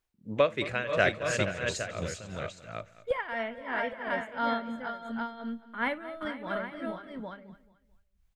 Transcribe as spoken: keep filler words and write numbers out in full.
Buffy Contact was similar stuff. Similar stuff. Yeah, yeah, it does. Um, um, I really wanted, really wanted.